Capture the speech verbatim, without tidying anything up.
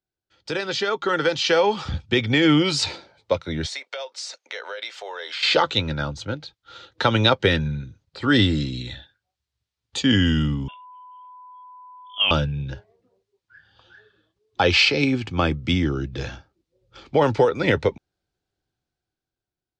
Today on the show, current events show, big news. Buckle your seatbelts. Get ready for a shocking announcement coming up in three, two, one. I shaved my beard. More importantly, or put